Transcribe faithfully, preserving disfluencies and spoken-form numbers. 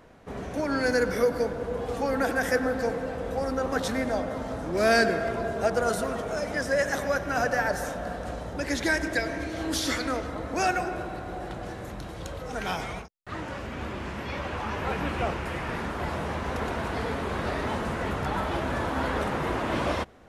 قولوا لنا نربحوكم، قولوا نحن خير منكم، قولوا لنا الماتش لينا، والو. هاد راه زوج الجزائر اخواتنا، هذا عرس ما كاش كاع هذيك تاع وشحنا والو. انا معاه.